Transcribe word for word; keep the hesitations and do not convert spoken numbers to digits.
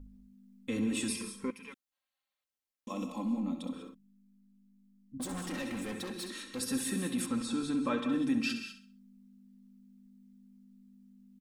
Ähnliches hörte der alle paar Monate. So hatte er gewettet, dass der Finne die Französin bald in den Wind